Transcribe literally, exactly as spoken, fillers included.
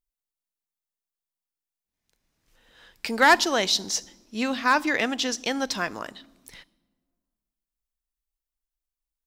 Congratulations! You have your images in the timeline.